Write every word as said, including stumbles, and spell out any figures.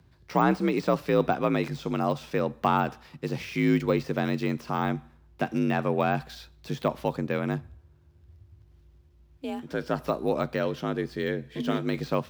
Trying to make yourself feel better by making someone else feel bad is a huge waste of energy and time that never works. To stop fucking doing it. Yeah. That's, that's what a girl was trying to do to you. She's mm-hmm. trying to make herself